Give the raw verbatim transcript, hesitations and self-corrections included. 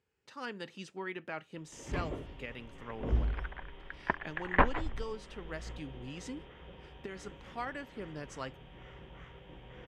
time that he's worried about himself getting thrown away. And when Woody goes to rescue Wheezy, there's a part of him that's like,